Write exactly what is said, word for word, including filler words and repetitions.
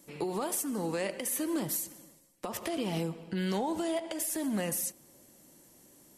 У вас новое СМС. Повторяю, новое СМС.